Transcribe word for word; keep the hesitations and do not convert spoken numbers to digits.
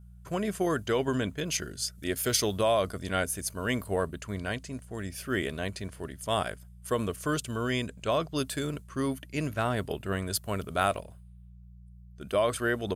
twenty-four Doberman Pinschers, the official dog of the United States Marine Corps between nineteen forty-three and nineteen forty-five, from the first Marine dog platoon proved invaluable during this point of the battle. The dogs were able to